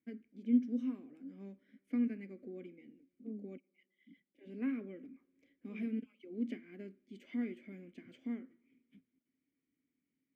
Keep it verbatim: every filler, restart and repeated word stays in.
它已经煮好了，然后放在那个锅里面，锅里面就是辣味的嘛。然后还有那种油炸的一串一串那种炸串儿。